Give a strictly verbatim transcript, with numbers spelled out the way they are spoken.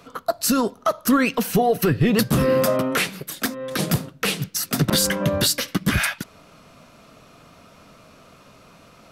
A two, a three, a four for hit it.